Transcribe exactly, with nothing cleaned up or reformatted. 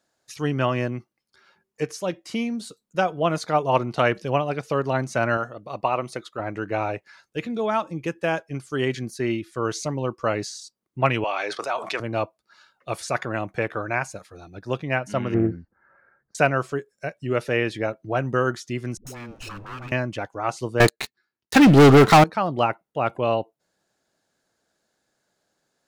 three million. It's like teams that want a Scott Laughton type. They want like a third line center, a, a bottom six grinder guy. They can go out and get that in free agency for a similar price money wise without giving up a second round pick or an asset for them. Like looking at some mm. of the center free U F As, you got Wenberg, Stevenson, and Jack Roslovic, Teddy Bluger, Colin, Colin Black, Blackwell.